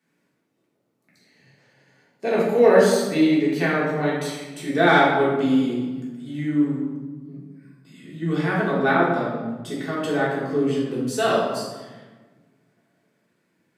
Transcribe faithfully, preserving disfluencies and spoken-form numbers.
Then, of course, the, the counterpoint to that would be you, you haven't allowed them to come to that conclusion themselves.